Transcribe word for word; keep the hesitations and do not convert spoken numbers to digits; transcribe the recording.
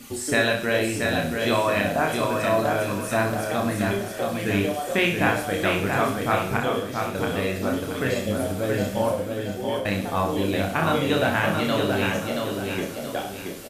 celebrate, celebrate, joy, and that's joy, what it's all about. And Santa's coming, and coming. The faith aspect of it, we're talking about the days when the Christians are very important, very important thing of the, and on the other hand, you know, the, you know, the,